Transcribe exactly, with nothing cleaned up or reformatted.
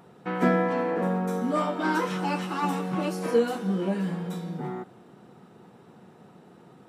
No matter how across the land.